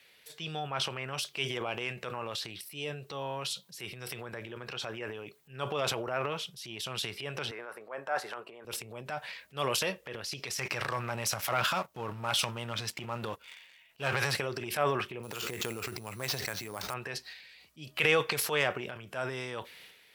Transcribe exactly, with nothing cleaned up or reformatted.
Estimo más o menos que llevaré en torno a los seiscientos, seiscientos cincuenta kilómetros a día de hoy. No puedo aseguraros si son seiscientos, seiscientos cincuenta, si son quinientos cincuenta, no lo sé, pero sí que sé que rondan esa franja, por más o menos estimando las veces que lo he utilizado, los kilómetros que he hecho en los últimos meses, que han sido bastantes, y creo que fue a, a mitad de